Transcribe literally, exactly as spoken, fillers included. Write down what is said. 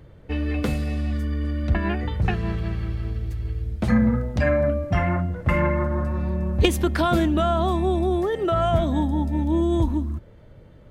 It's becoming more and more